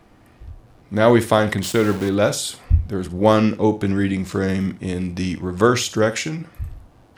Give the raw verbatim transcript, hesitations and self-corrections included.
Now we find considerably less. There's one open reading frame in the reverse direction.